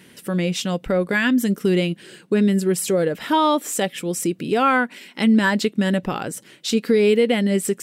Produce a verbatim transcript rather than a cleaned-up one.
transformational programs, including women's restorative health, sexual C P R, and magic menopause. She created and is